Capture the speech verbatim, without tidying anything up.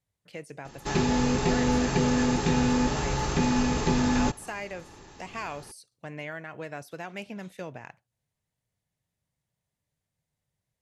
kids about the fact that they are life outside of the house when they are not with us without making them feel bad.